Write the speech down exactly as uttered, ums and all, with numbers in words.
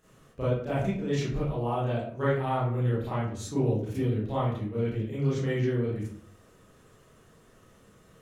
But I think that they should put a lot of that right on when you're applying to school, the field you're applying to, whether it be an English major, whether it be